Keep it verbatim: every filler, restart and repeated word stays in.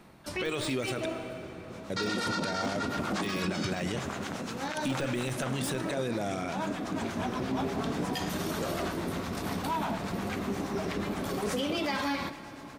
Pero sí vas a de disfrutar de la playa y también está muy cerca de la